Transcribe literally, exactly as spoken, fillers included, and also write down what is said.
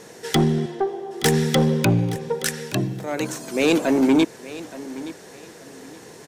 Metronics main and mini main and mini main and mini